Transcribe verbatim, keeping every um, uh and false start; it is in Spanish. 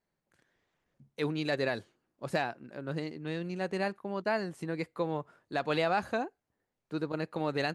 Es unilateral. O sea, no no es, no es unilateral como tal, sino que es como la polea baja, tú te pones como delante